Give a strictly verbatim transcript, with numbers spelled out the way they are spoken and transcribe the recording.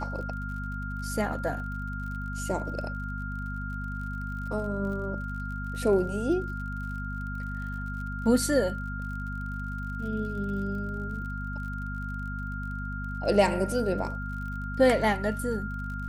口的？小的。小的。嗯，手机？不是。嗯，两个字对吧？对，两个字。